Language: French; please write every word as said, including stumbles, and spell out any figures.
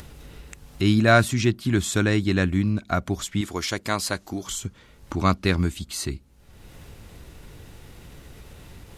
Et il a assujetti le soleil et la lune à poursuivre chacun sa course pour un terme fixé.